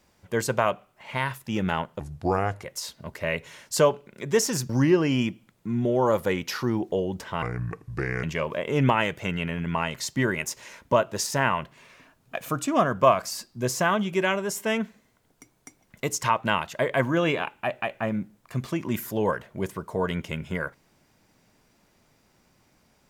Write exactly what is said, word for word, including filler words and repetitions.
There's about half the amount of brackets, okay? So this is really more of a true old-time banjo, in my opinion and in my experience. But the sound, for two hundred bucks, the sound you get out of this thing, it's top-notch. I, I really, I, I, I'm completely floored with Recording King here.